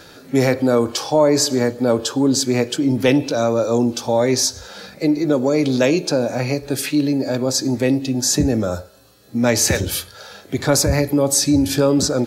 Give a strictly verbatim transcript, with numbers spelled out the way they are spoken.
We had no toys, we had no tools, we had to invent our own toys. And in a way, later, I had the feeling I was inventing cinema myself, because I had not seen films until